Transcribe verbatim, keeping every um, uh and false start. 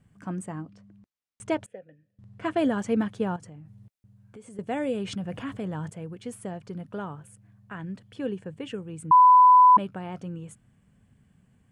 comes out. Step seven. Cafe Latte Macchiato. This is a variation of a cafe latte which is served in a glass and, purely for visual reasons, made by adding the